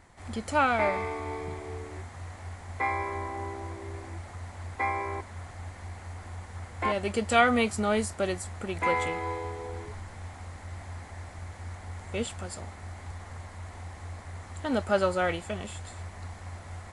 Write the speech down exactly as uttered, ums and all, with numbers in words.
Guitar. Yeah, the guitar makes noise, but it's pretty glitchy. Fish puzzle. And the puzzle's already finished.